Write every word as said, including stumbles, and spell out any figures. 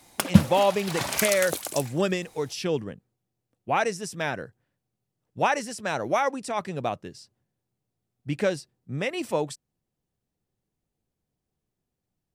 involving the care of women or children. Why does this matter? Why does this matter? Why are we talking about this? Because many folks